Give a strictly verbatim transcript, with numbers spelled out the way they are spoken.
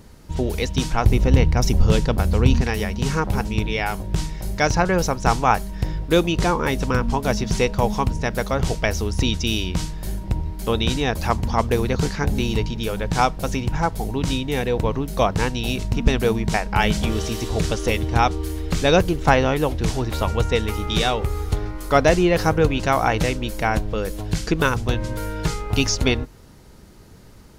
Full เอช ดี Plus Refresh Rate เก้าสิบ เฮิร์ตซ์ กับแบตเตอรี่ขนาดใหญ่ที่ ห้าพัน มิลลิแอมป์การชาร์จเร็ว สามสิบสาม วัตต์ Realme ไนน์ ไอ จะมาพร้อมกับชิปเซ็ต Qualcomm Snapdragon หกแปดศูนย์ โฟร์จี ตัวนี้เนี่ยทำความเร็วได้ค่อนข้างดีเลยทีเดียวนะครับประสิทธิภาพของรุ่นนี้เนี่ยเร็วกว่ารุ่นก่อนหน้านี้ที่เป็น Realme แปด ไอ อยู่ สี่สิบหกเปอร์เซ็นต์ ครับแล้วก็กินไฟน้อยลงถึง หกสิบสองเปอร์เซ็นต์ เลยทีเดียวก่อนหน้านี้นะครับ Realme ไนน์ ไอ ได้มีการเปิดขึ้นมาบน Geekbench